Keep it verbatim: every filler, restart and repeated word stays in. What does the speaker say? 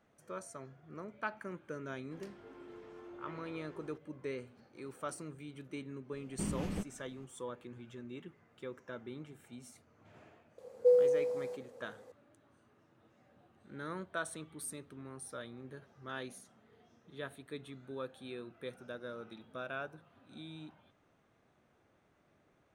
Situação, não tá cantando ainda. Amanhã, quando eu puder, eu faço um vídeo dele no banho de sol, se sair um sol aqui no Rio de Janeiro, que é o que tá bem difícil. Mas aí como é que ele tá? Não tá cem por cento manso ainda, mas já fica de boa aqui eu perto da gaiola dele parado. E